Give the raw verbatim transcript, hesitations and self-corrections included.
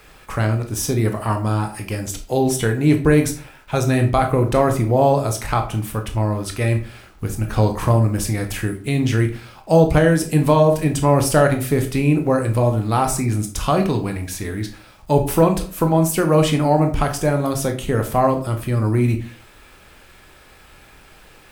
Crown at the city of Armagh against Ulster. Niamh Briggs has named back row Dorothy Wall as captain for tomorrow's game, with Nicole Cronin missing out through injury. All players involved in tomorrow's starting fifteen were involved in last season's title-winning series. Up front for Munster, Roisin Ormond packs down alongside Ciara Farrell and Fiona Reedy.